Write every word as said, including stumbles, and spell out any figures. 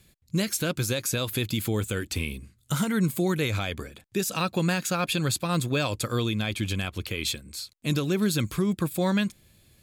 Next up is X L fifty-four thirteen, a one hundred four day hybrid. This Aquamax option responds well to early nitrogen applications and delivers improved performance